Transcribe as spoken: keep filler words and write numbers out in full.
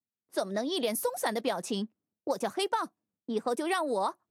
怎么能一脸松散的表情？我叫黑豹，以后就让我